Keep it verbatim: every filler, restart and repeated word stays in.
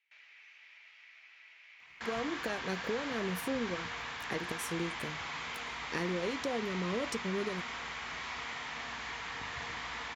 Kuamka na kuona amefungwa, alikasirika. Aliwaita wanyama wote pamoja na